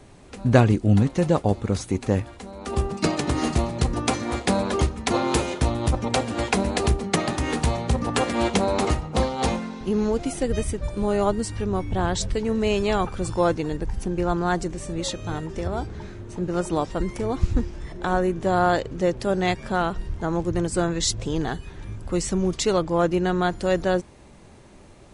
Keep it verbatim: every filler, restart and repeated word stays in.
Da li umete da oprostite? Imam utisak da se moj odnos prema opraštanju menjao kroz godine, da kad sam bila mlađa da sam više pamtila, sam bila zlopamtila, ali da, da je to neka, da mogu da nazovem veština, koju sam učila godinama, to je da